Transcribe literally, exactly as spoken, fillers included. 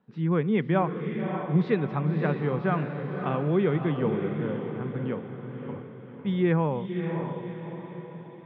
机会，你也不要无限的尝试下去哦。像啊、呃，我有一个友人的男朋友，毕业后